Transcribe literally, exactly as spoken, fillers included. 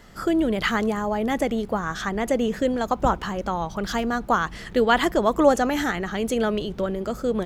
ขึ้นอยู่เนี่ยทานยาไว้น่าจะดีกว่าค่ะน่าจะดีขึ้นแล้วก็ปลอดภัยต่อคนไข้มากกว่าหรือว่าถ้าเกิดว่ากลัวจะไม่หายนะคะจริงๆเรามีอีกตัวนึงก็คือเหมือน